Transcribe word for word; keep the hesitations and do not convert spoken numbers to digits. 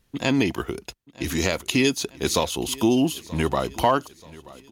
and neighborhood. If you have kids, it's also schools, nearby parks,